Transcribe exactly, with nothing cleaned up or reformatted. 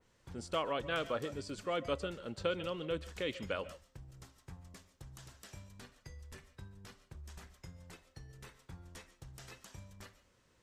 Then start right now by hitting the subscribe button and turning on the notification bell.